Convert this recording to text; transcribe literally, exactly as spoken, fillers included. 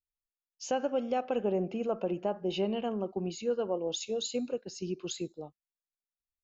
S'ha de vetllar per garantir la paritat de gènere en la comissió d'avaluació sempre que sigui possible.